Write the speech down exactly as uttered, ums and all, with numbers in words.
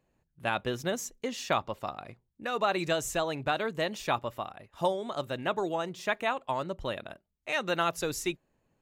That business is Shopify. Nobody does selling better than Shopify, home of the number one checkout on the planet. And the not-so-secret